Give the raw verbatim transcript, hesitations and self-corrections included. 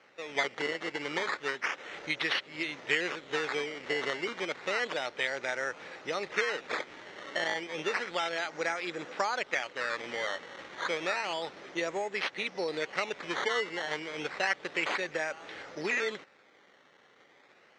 Like Bandit and the Misfits, you just you, there's there's a there's a legion of fans out there that are young kids, and and this is why that without even product out there anymore. So now you have all these people, and they're coming to the shows, and, and, and the fact that they said that we.